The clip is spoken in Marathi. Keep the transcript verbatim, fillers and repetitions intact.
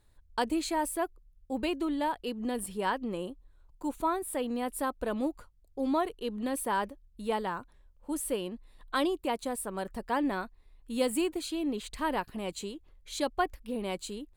अधिशासक उबेदुल्ला इब्न झियादने कुफान सैन्याचा प्रमुख उमर इब्न साद याला हुसेन आणि त्याच्या समर्थकांना यझिदशी निष्ठा राखण्याची शपथ घेण्याची